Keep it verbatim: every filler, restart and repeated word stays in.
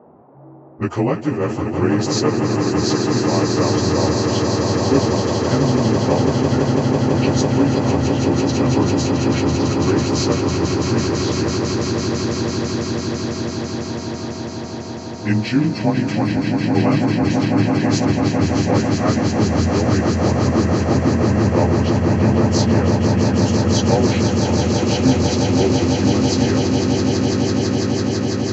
The collective effort raised seven hundred sixty-five thousand dollars, equivalent to ten million dollars today, which is three times the total effort institutions to raise the seven hundred previous year. In June twenty twenty, Orlando donated one hundred twenty million dollars to the U N C F to be used in scholarships for students enrolled in U N C F.